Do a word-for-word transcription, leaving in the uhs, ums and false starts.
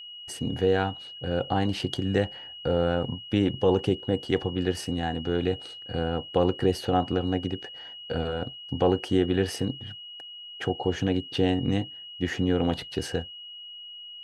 veya e, aynı şekilde e, bir balık ekmek yapabilirsin. Yani böyle e, balık restoranlarına gidip e, balık yiyebilirsin. Çok hoşuna gideceğini düşünüyorum açıkçası.